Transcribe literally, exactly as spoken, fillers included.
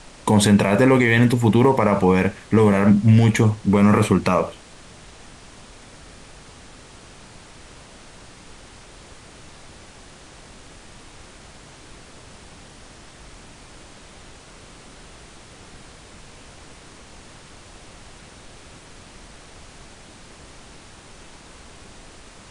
concentrarte en lo que viene en tu futuro para poder lograr muchos buenos resultados.